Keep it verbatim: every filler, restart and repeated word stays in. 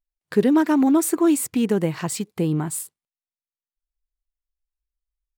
車がものすごいスピードで走っています。